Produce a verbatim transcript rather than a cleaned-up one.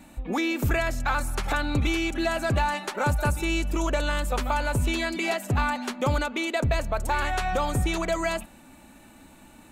We fresh as can be, blessed or die. Rasta see through the lines of fallacy and D S I. Don't wanna be the best, but I don't see with the rest.